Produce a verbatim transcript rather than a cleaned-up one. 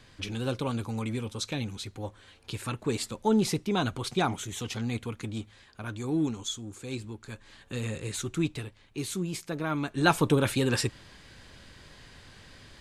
D'altronde con Oliviero Toscani non si può che far questo. Ogni settimana postiamo sui social network di Radio uno, su Facebook, eh, e su Twitter e su Instagram la fotografia della settimana.